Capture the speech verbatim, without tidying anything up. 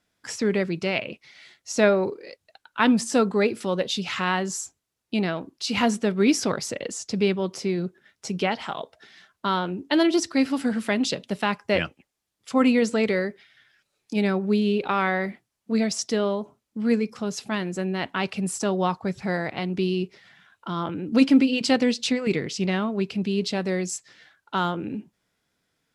through it every day. So I'm so grateful that she has, you know, she has the resources to be able to, to get help. Um, and then I'm just grateful for her friendship. The fact that yeah. forty years later, you know, we are, we are still really close friends, and that I can still walk with her and be, um, we can be each other's cheerleaders, you know, we can be each other's, um,